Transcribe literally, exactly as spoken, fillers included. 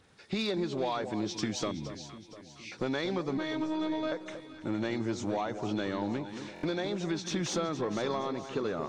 He and his wife and his two sons. The name of the man was Elimelech, and the name of his wife was Naomi, and the names of his two sons were Mahlon and Chilion.